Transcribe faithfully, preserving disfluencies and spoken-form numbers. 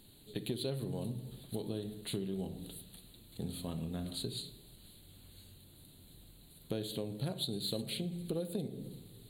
It gives everyone what they truly want in the final analysis, based on perhaps an assumption, but I think